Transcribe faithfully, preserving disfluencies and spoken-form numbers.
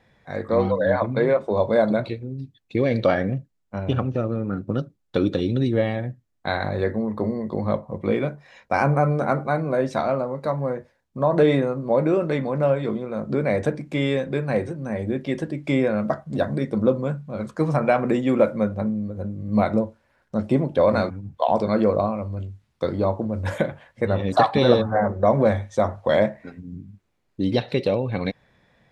À, có có Còn vẻ mình hợp lý cũng đó, phù hợp với anh đó. cũng kiểu kiểu an toàn á, chứ À, không cho mà con nít tự tiện nó đi ra. à giờ cũng cũng cũng hợp hợp lý đó. Tại anh anh anh anh lại sợ là mất công rồi nó đi mỗi đứa đi mỗi nơi, ví dụ như là đứa này thích cái kia, đứa này thích này, đứa kia thích cái kia, là bắt dẫn đi tùm lum á. Mà cứ thành ra mình đi du lịch mình thành mình thành mệt luôn. Mà kiếm một chỗ nào À, bỏ tụi nó vô đó là mình tự do của mình. Khi nào mình vậy chắc xong cái cái lần ra mình đón về xong khỏe. ừ, chị dắt cái chỗ hào nè,